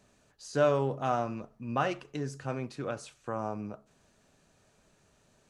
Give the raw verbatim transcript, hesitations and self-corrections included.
So, um, Mike is coming to us from